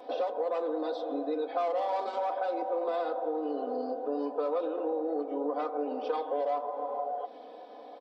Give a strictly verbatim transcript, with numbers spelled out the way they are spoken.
شطر المسجد الحرام وحيثما كنتم فولوا وجوهكم شطره